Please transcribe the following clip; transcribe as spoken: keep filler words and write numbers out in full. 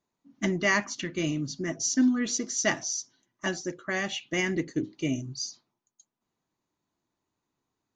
and Daxter games met similar success as the Crash Bandicoot games.